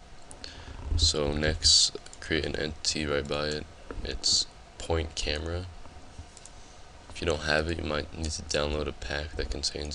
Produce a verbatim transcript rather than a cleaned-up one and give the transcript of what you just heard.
So next, create an entity right by it. It's point camera. If you don't have it, you might need to download a pack that contains